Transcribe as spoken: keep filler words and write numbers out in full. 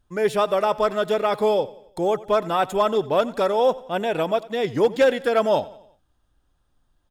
હંમેશા દડા પર નજર રાખો. કોર્ટ પર નાચવાનું બંધ કરો અને રમતને યોગ્ય રીતે રમો.